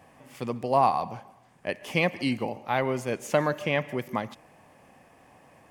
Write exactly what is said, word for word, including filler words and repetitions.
for the Blob at Camp Eagle. I was at summer camp with my